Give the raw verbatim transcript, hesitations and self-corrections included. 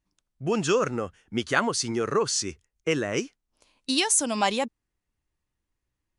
Buongiorno, mi chiamo signor Rossi. E lei? Io sono Maria.